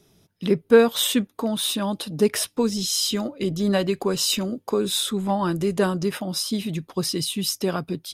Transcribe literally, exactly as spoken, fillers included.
Les peurs subconscientes d'exposition et d'inadéquation causent souvent un dédain défensif du processus thérapeutique.